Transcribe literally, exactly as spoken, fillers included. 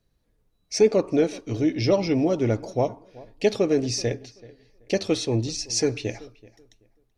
cinquante-neuf rue Georges Moy de la Croix, quatre-vingt-dix-sept, quatre cent dix Saint-Pierre